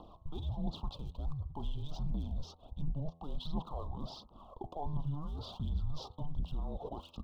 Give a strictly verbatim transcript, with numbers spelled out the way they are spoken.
Many votes were taken by yeas and nays in both branches of Congress upon the various phases of the general question.